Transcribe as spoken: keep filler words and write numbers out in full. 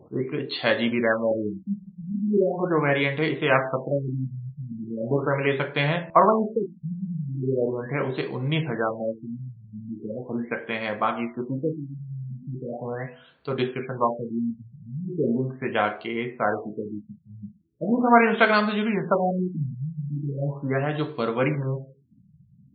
एक छह GB RAM variant जो वेरिएंट है इसे आप सत्रह रुपए में ले सकते हैं और वही वेरिएंट है उसे उन्नीस हजार में खरीद सकते हैं। बाकी इसके फीचर है तो डिस्क्रिप्शन बॉक्स में लिंक से जाके सारे फीचर देख सकते हैं। हमारे इंस्टाग्राम से जुड़ी इंस्टाग्राम किया है जो फरवरी में